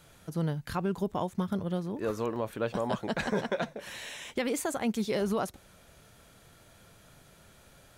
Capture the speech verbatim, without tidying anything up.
So eine Krabbelgruppe aufmachen oder so? Ja, sollten wir vielleicht mal machen. Ja, wie ist das eigentlich so als